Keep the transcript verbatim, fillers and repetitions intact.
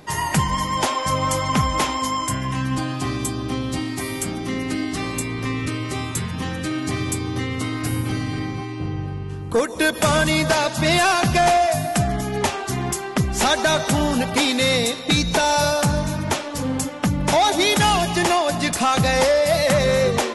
घुट पानी दा पिया के साडा खून कीने पीता, ओही नोच नोच खा गए।